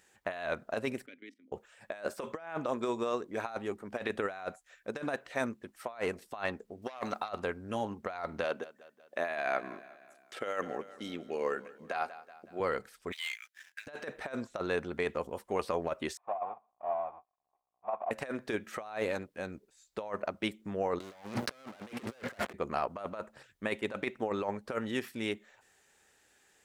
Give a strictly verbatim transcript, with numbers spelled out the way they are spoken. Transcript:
Uh, I think it's quite reasonable. Uh, so brand on Google, you have your competitor ads, and then I tend to try and find one other non-branded um, term or keyword that works for you. That depends a little bit, of, of course, on what you sell. Uh, I tend to try and, and start a bit more long-term. I make it very practical now, but, but make it a bit more long-term. Usually,